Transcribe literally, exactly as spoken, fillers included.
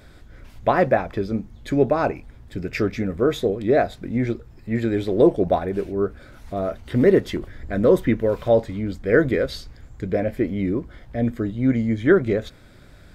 by baptism to a body. To the church universal, yes, but usually, usually there's a local body that we're uh, committed to. And those people are called to use their gifts to benefit you, and for you to use your gifts